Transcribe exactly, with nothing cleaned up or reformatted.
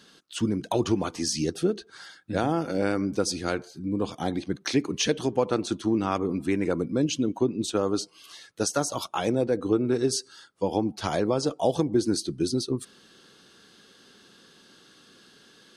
zunehmend automatisiert wird, ja, ähm, dass ich halt nur noch eigentlich mit Klick- und Chatrobotern zu tun habe und weniger mit Menschen im Kundenservice, dass das auch einer der Gründe ist, warum teilweise auch im Business-to-Business